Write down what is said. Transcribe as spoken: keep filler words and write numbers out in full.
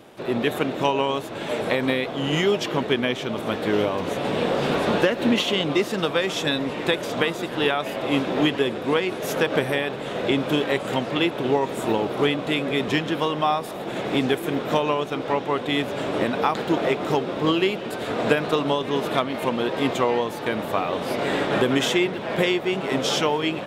in different colors and a huge combination of materials. That machine, this innovation, takes basically us in with a great step ahead into a complete workflow, printing a gingival mask in different colors and properties, and up to a complete dental models coming from intraoral scan files. The machine paving and showing